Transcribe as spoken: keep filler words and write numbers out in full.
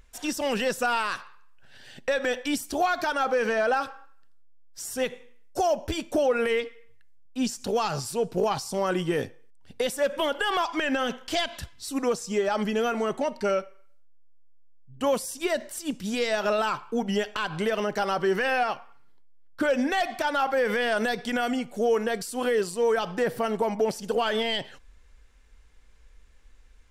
Qui songe ça? Eh bien, histoire canapé vert là, c'est copie-coller histoire zo poisson en ligue. Et c'est pendant que je mène enquête sous dossier, je me rendre moins compte que dossier type Pierre là, ou bien Adler dans canapé vert, que nèg canapé vert, nèg qui nan micro, nèg sous réseau, y a défendre comme bon citoyen.